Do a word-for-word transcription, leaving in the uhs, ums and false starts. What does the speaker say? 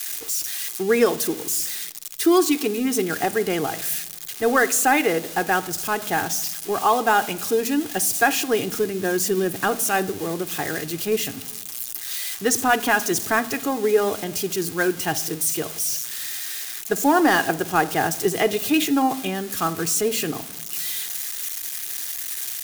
Real tools. Tools you can use in your everyday life. Now, we're excited about this podcast. We're all about inclusion, especially including those who live outside the world of higher education. This podcast is practical, real, and teaches road-tested skills. The format of the podcast is educational and conversational.